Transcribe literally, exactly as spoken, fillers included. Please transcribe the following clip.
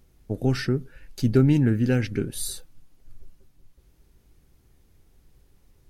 rocheux qui domine le village d'Eus.